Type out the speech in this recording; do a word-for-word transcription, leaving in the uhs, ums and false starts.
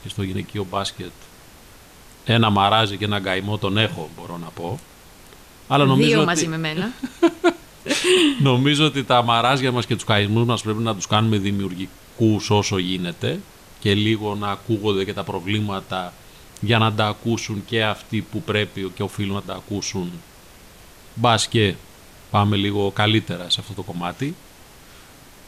και στο γυναικείο μπάσκετ ένα μαράζι και ένα γκαϊμό τον έχω, μπορώ να πω. Αλλά νομίζω Δύο ότι... μαζί με μένα. Νομίζω ότι τα μαράζια μας και τους καημούς μας πρέπει να τους κάνουμε δημιουργικούς όσο γίνεται και λίγο να ακούγονται και τα προβλήματα για να τα ακούσουν και αυτοί που πρέπει και οφείλουν να τα ακούσουν. Μπας και πάμε λίγο καλύτερα σε αυτό το κομμάτι.